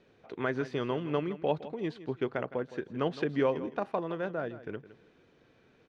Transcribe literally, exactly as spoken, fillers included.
Mas assim, eu não, não me importo com isso, porque o cara pode ser, não ser biólogo e tá falando a verdade, entendeu?